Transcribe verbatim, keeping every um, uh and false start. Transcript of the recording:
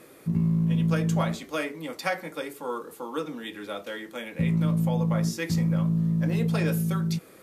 and you play it twice. You play, you know, technically for, for rhythm readers out there, you're playing an eighth note followed by a sixteenth note, and then you play the thirteenth.